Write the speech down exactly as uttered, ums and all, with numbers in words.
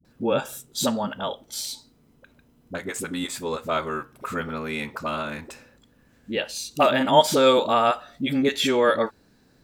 with someone else. I guess that'd be useful if I were criminally inclined. Yes. Uh, and also, uh, you can get your